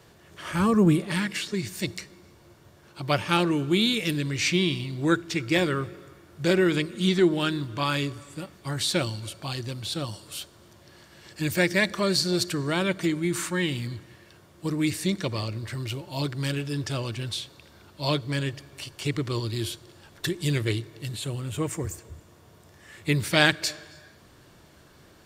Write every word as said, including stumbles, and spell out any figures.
How do we actually think about how do we and the machine work together better than either one by the, ourselves, by themselves? And in fact, that causes us to radically reframe what do we think about in terms of augmented intelligence, augmented capabilities to innovate, and so on and so forth. In fact,